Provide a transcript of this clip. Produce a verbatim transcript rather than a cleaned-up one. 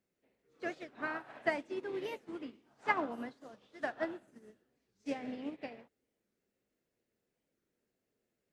就是他在基督耶稣里向我们所施的恩慈，显明给